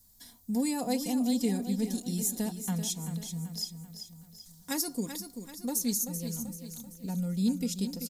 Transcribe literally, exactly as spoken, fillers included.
wo ihr euch ein Video über die Ester anschauen könnt. Also gut, was wissen wir noch? Lanolin besteht aus